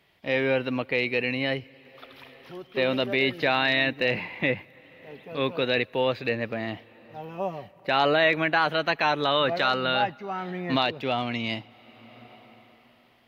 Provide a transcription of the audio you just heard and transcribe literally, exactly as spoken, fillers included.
ਇਹ ਤਾਂ ਮਕਈ ਕਰਨੀ ਆਈ ਤੇ ਉਹਦਾ ਬੀਜ ਆਏ ਤੇ ਉਹ ਕੋਦਾਰੀ ਪੋਸਟ ਦੇਣੇ ਪਏ ਚੱਲ ਇੱਕ ਮਿੰਟ ਆਸਰਾ ਤਾਂ ਕਰ ਲਓ ਚੱਲ ਮਾਚੂ ਆਵਣੀ ਹੈ